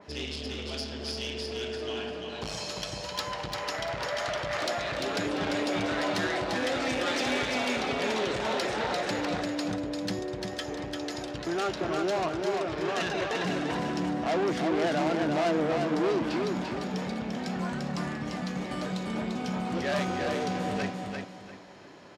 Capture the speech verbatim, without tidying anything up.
Stage three, Western Stage Stage five. We're not gonna walk. I wish we had a hundred miles on the road. Gang, gang.